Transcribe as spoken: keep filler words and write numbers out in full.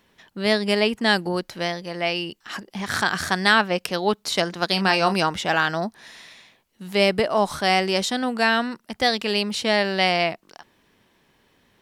והרגלי התנהגות והרגלי הכנה והיכרות של דברים מהיום יום שלנו. ובאוכל יש לנו גם את הרגלים של